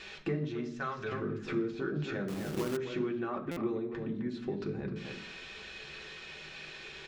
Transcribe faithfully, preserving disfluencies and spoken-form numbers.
Genji sounded her through a certain channel whether she would not be willing to be useful to him.